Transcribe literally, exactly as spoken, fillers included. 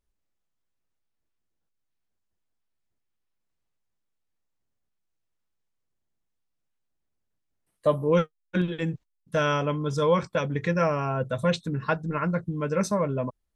طب قول لي انت، لما زوغت قبل كده اتقفشت من حد من عندك من المدرسة ولا ما؟